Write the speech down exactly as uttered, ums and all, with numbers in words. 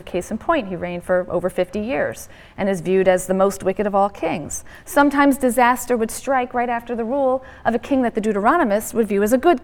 Case in point, he reigned for over fifty years and is viewed as the most wicked of all kings. Sometimes disaster would strike right after the rule of a king that the Deuteronomists would view as a good